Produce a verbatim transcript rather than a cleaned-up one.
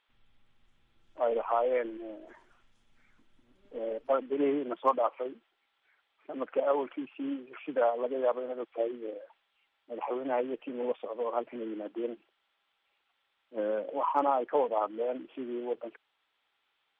ay lahaayeen bilihii ina soo dhaafay sanadka awalkiisii sida laga yaabo inaad ogtahay madaxweynaha iyo tiim ula socdo oo halkan ay yimaadeen waxaana ay ka wada hadleen sidii wadanka